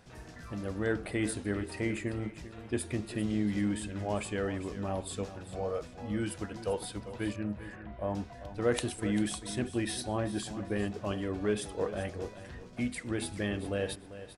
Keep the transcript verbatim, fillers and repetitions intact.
In the rare case of irritation, discontinue use and wash the area with mild soap and water. Use with adult supervision. Um, directions for use: simply slide the super band on your wrist or ankle. Each wristband lasts